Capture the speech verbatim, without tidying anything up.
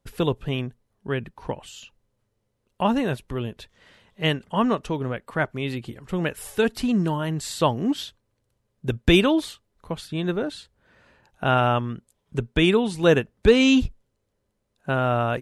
Philippine Red Cross. I think that's brilliant. And I'm not talking about crap music here. I'm talking about thirty-nine songs. The Beatles, Across the Universe. Um, the Beatles, Let It Be. Uh,